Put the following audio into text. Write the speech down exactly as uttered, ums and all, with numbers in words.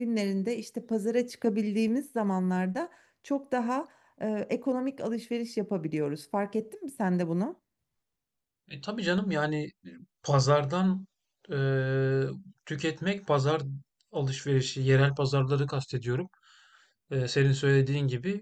günlerinde işte pazara çıkabildiğimiz zamanlarda çok daha e, ekonomik alışveriş yapabiliyoruz. Fark ettin mi sen de bunu? E, tabii canım yani e, pazardan e, tüketmek, pazar alışverişi, yerel pazarları kastediyorum. E, senin söylediğin gibi